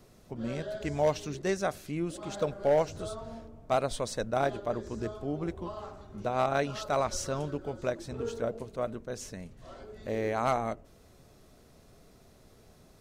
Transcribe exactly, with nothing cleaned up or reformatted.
Documento que mostra os desafios que estão postos para a sociedade, para o poder público, da instalação do Complexo Industrial e Portuário do Pecém. É, a